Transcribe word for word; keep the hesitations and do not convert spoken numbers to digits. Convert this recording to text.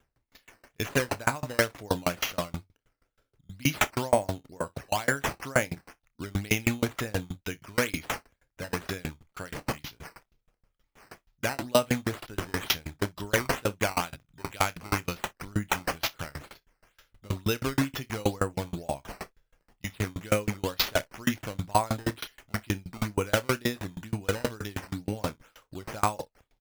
It says, "Thou therefore, my son, be strong or acquire strength, remaining within the grace that is in Christ Jesus." That loving disposition, the grace of God that God gave us through Jesus Christ, the liberty to go where one walks. You can go, you are set free from bondage, you can be whatever it is and do whatever it is you want without